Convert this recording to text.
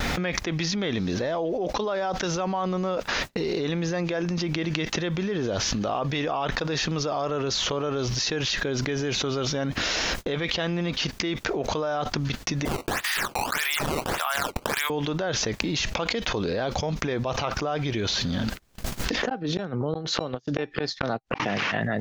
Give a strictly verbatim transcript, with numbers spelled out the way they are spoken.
demek de bizim elimizde. Ya, o okul hayatı zamanını e, elimizden geldiğince geri getirebiliriz aslında. Bir arkadaşımızı ararız, sorarız, dışarı çıkarız, gezeriz, sozarız. Yani eve kendini kitleyip okul hayatı bitti diye oldu dersek iş paket oluyor. Ya komple bataklığa giriyorsun yani. E, tabii canım. Onun sonrası depresyon hakikaten yani.